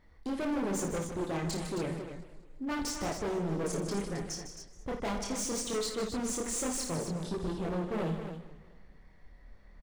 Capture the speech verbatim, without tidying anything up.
Even Elizabeth began to fear. Not that Bailey was indifferent, but that his sisters would be successful in keeping him away.